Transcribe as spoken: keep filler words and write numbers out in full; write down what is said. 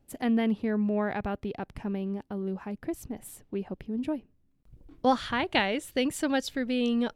and then hear more about the upcoming Aluhai Christmas. We hope you enjoy. Well, hi guys. Thanks so much for being